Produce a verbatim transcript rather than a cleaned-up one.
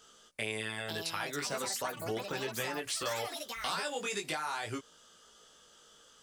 and the Tigers have a slight bullpen advantage, so I will be the guy who